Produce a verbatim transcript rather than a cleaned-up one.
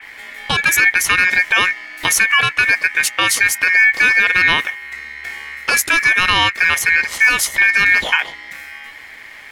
Potesienes orientar o separatamente espacios de mente ordenada. Esto deberá a que las energías fluyan mejor.